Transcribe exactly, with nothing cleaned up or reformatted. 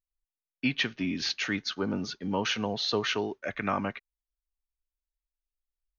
Each of these treats women's emotional, social, economic